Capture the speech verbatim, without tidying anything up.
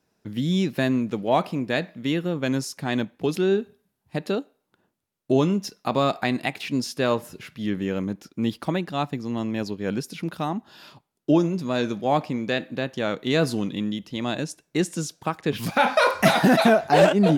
wie wenn The Walking Dead wäre, wenn es keine Puzzle hätte und aber ein Action-Stealth-Spiel wäre mit nicht Comic-Grafik, sondern mehr so realistischem Kram. Und weil The Walking Dead, Dead ja eher so ein Indie-Thema ist, ist es praktisch... ein Indie.